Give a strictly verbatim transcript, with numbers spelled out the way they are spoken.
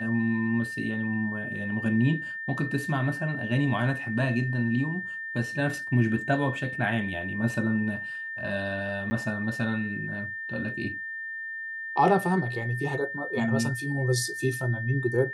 مس- يعني م- يعني مغنيين ممكن تسمع مثلا اغاني معينه تحبها جدا ليهم، بس تلاقي نفسك مش بتتابعه بشكل عام. يعني مثلا آه مثلا مثلا آه، تقول لك ايه. انا فاهمك، يعني في حاجات م- يعني مثلا في ممثل، في فنانين جداد